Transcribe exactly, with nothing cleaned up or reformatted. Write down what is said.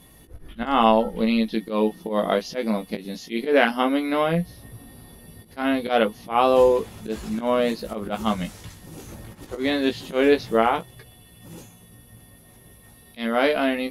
Now we need to go for our second location. So you hear that humming noise? You kind of got to follow the noise of the humming. So we're going to destroy this rock. And right underneath